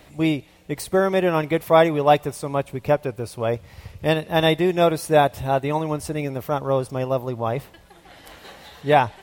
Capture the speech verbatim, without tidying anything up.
We experimented on Good Friday. We liked it so much we kept it this way. And and I do notice that uh, the only one sitting in the front row is my lovely wife. Yeah.